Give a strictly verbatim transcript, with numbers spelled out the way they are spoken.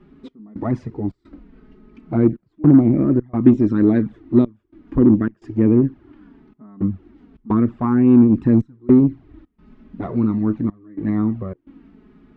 for my bicycles. I one of my other hobbies is I love love putting bikes together, um, modifying intensively. That one I'm working on right now, but